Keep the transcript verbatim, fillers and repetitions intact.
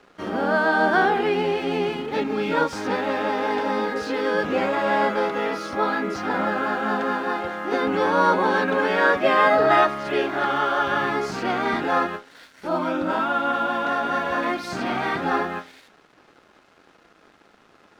Hurry, and we'll stand together this one time. Then no one will get left behind. Stand up for life. Stand up.